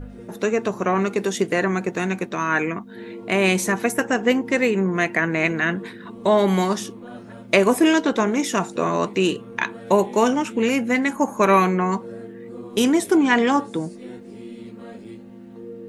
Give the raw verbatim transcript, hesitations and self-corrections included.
Αυτό για το χρόνο και το σιδέρωμα και το ένα και το άλλο. Ε, σαφέστατα δεν κρίνουμε κανέναν, όμως εγώ θέλω να το τονίσω αυτό, ότι ο κόσμος που λέει δεν έχω χρόνο είναι στο μυαλό του.